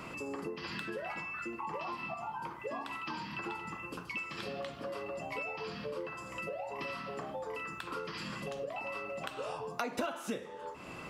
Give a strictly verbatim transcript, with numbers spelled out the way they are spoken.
I touched it!